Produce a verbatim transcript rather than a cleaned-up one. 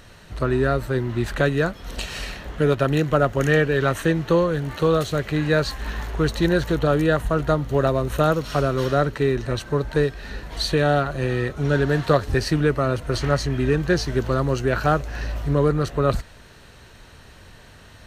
Actualidad en Vizcaya, pero también para poner el acento en todas aquellas cuestiones que todavía faltan por avanzar para lograr que el transporte sea eh, un elemento accesible para las personas invidentes y que podamos viajar y movernos por las